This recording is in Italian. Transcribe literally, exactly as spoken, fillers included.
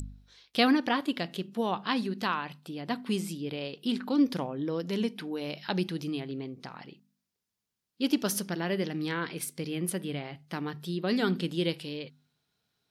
che è una pratica che può aiutarti ad acquisire il controllo delle tue abitudini alimentari. Io ti posso parlare della mia esperienza diretta, ma ti voglio anche dire che